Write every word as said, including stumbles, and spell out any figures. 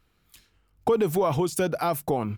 Cote d'Ivoire hosted AFCON.